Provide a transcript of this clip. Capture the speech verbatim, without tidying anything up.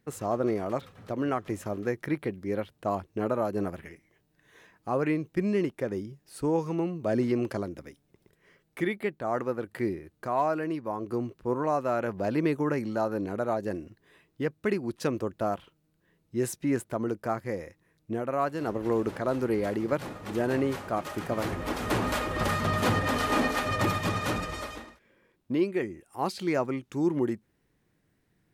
சாதனையாளர் தமிழ்நாட்டை சார்ந்த கிரிக்கெட் வீரர் தா நடராஜன் அவர்கள். அவரின் பின்னணி கதை சோகமும் வலியும் கலந்தவை. கிரிக்கெட் ஆடுவதற்கு காலணி வாங்கும் பொருளாதார வலிமை கூட இல்லாத நடராஜன் எப்படி உச்சம் தொட்டார்? எஸ்பிஎஸ் தமிழுக்காக நடராஜன் அவர்களோடு கலந்துரையாடியவர் ஜனனி கார்த்திக் அவர்கள். நீங்கள் ஆஸ்திரேலியாவில் டூர் முடி